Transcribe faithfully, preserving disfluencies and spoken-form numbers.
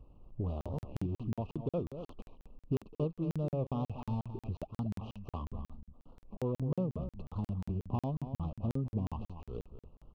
Well, he is not a ghost, yet every nerve I have is unstrung. For a moment I am beyond my own mastery.